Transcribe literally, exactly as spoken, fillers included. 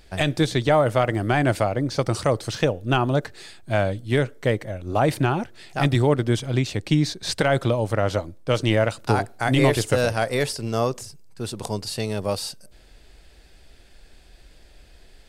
En tussen jouw ervaring en mijn ervaring zat een groot verschil. Namelijk, uh, je keek er live naar. Ja. En die hoorde dus Alicia Keys struikelen over haar zang. Dat is niet erg. Haar, haar, eerste, haar eerste noot toen ze begon te zingen was...